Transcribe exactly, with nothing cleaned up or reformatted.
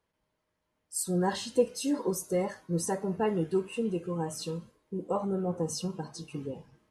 Son architecture austère ne s'accompagne d'aucune décoration ou ornementation particulière.